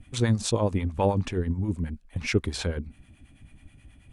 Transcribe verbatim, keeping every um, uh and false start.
Tarzan saw the involuntary movement and shook his head.